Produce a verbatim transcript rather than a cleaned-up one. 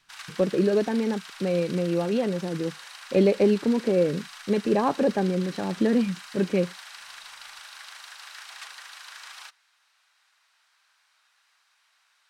fuerte. Y luego también ap- me, me iba bien, o sea, yo, él, él como que me tiraba, pero también me echaba flores, porque